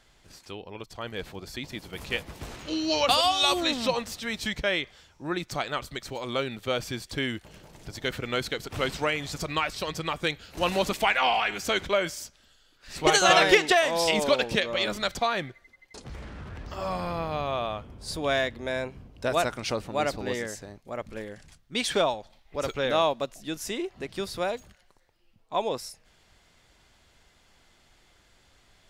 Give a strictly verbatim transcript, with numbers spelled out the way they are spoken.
There's still a lot of time here for the C Ts with a kit. Ooh, it's oh! a lovely shot on Stewie two K. Really tighten out Mixwell alone versus two. Does he go for the no-scopes at close range? That's a nice shot into nothing. One more to fight. Oh, he was so close. Swag he doesn't have a kit, James! Oh, He's got the kit, bro. but he doesn't have time. Ah, Swag, man. That what, second shot from what Mixwell a player. was insane. What a player. Mixwell, what so, a player. No, but you see, the kill Swag, almost.